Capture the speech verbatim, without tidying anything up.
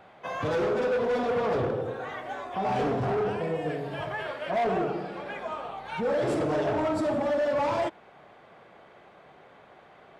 Joyce,